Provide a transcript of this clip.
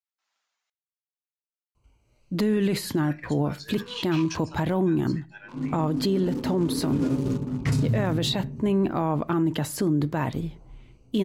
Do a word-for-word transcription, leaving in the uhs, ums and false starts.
Du lyssnar på Flickan på perrongen av Jill Thompson i översättning av Annika Sundberg. In-